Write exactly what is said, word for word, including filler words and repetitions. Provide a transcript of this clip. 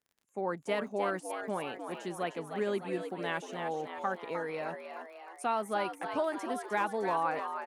for Dead Horse Point, which is like a really beautiful national park area. So I was like, I pull into this gravel lot,